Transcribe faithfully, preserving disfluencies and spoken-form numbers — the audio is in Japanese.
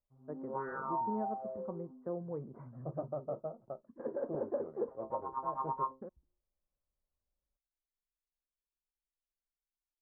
だけど、陸に上がった瞬間めっちゃ重いみたいな。そうですよね。わかる。